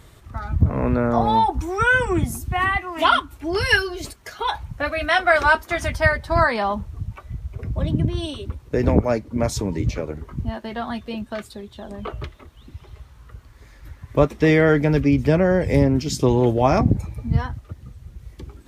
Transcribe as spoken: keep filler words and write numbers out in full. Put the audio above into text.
Oh no. Oh, bruised badly. Not bruised, cut. But remember, lobsters are territorial. What do you mean? They don't like messing with each other. Yeah, they don't like being close to each other. But they are going to be dinner in just a little while. Yeah.